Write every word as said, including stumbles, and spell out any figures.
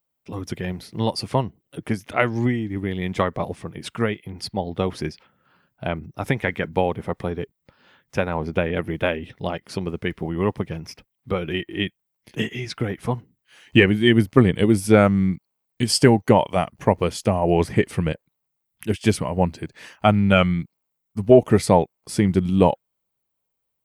loads of games and lots of fun, because I really, really enjoy Battlefront. It's great in small doses. Um, I think I'd get bored if I played it ten hours a day, every day, like some of the people we were up against. But it it, it is great fun. Yeah, it was, it was brilliant. It was um, it's still got that proper Star Wars hit from it. It was just what I wanted. And um, the Walker Assault seemed a lot